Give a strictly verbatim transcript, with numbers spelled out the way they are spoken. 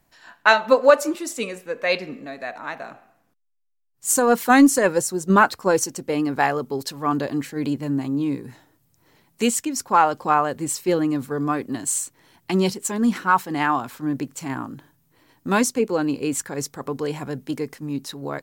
Uh, but what's interesting is that they didn't know that either. So a phone service was much closer to being available to Rhonda and Trudy than they knew. This gives Kwala Kwala this feeling of remoteness, and yet it's only half an hour from a big town. Most people on the East Coast probably have a bigger commute to work